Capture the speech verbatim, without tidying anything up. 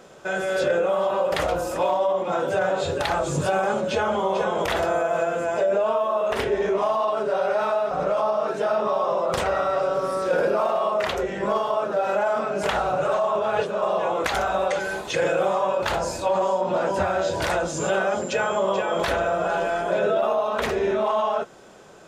چرا پس آمدش از غم کمان است الهی مادرم را جوان است الهی مادرم زهرا وجدان است چرا پس آمدش از غم کمان است